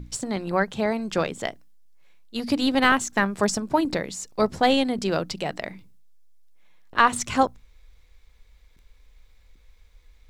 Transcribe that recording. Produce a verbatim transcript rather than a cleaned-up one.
person in your care enjoys it. You could even ask them for some pointers or play in a duo together. Ask help